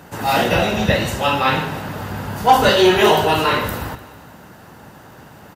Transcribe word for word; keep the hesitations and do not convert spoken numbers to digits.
Uh, you're telling me that it's one line. What's the area of one line?